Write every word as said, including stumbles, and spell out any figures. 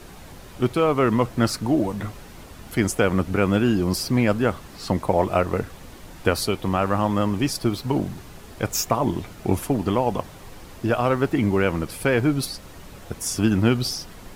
Utöver Mörtnäs gård finns det även ett bränneri och en smedja som Karl ärver. Dessutom ärver han en visthusbod, ett stall och en foderlada. I arvet ingår även ett fähus, ett svinhus,